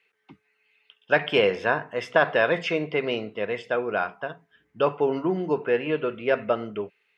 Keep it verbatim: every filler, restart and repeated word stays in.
La chiesa è stata recentemente restaurata dopo un lungo periodo di abbandono.